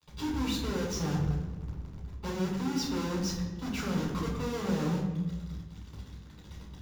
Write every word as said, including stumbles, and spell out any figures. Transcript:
Keep your spirits up, and with these words, he trotted quickly away.